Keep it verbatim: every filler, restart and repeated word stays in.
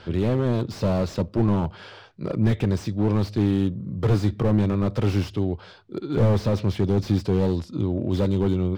vrijeme sa, sa puno neke nesigurnosti, brzih promjena na tržištu. Evo sad smo svjedoci isto, jel, u zadnjih godinu